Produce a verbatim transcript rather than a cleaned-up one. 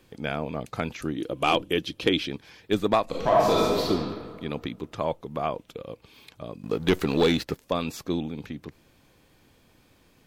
now in our country about education is about the process of schooling. You know, people talk about uh, uh, the different ways to fund schooling. People